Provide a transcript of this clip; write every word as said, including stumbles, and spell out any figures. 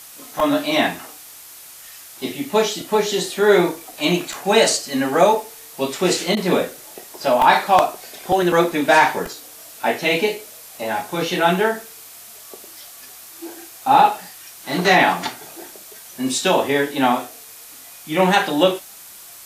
from the end. If you push, push this through, any twist in the rope will twist into it. So I call it pulling the rope through backwards. I take it and I push it under, up and down. And still here, you know, you don't have to look